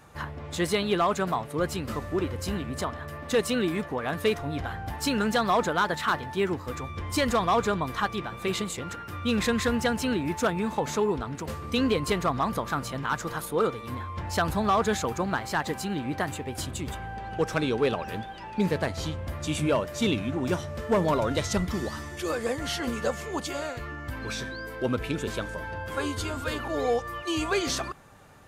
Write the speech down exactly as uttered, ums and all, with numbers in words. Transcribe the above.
看，只见一老者卯足了劲和湖里的金鲤鱼较量，这金鲤鱼果然非同一般，竟能将老者拉得差点跌入河中。见状，老者猛踏地板，飞身旋转，硬生生将金鲤鱼转晕后收入囊中。丁点见状，忙走上前，拿出他所有的银两，想从老者手中买下这金鲤鱼，但却被其拒绝。我船里有位老人，命在旦夕，急需要金鲤鱼入药，万望老人家相助啊！这人是你的父亲？不是，我们萍水相逢，非亲非故，你为什么？